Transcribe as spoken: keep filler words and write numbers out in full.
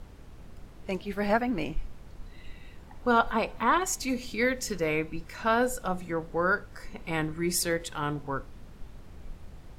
Thank you for having me. Well, I asked you here today because of your work and research on work